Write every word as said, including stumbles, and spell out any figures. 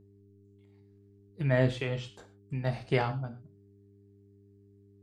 ماشي قشطة. نحكي عامة.